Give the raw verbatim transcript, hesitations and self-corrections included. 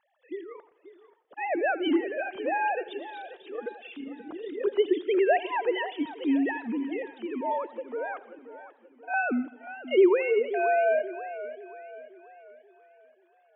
Anyway, anyway.